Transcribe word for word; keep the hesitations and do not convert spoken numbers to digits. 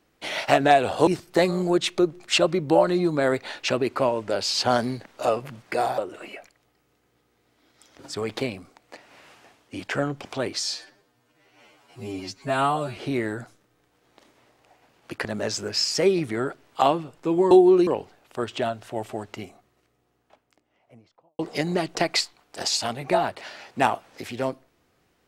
And that holy thing which be, shall be born of you, Mary, shall be called the Son of God. Hallelujah. So he came, the eternal place. And he's now here because him as the Savior of the world. First John four fourteen. And he's called in that text the Son of God. Now, if you don't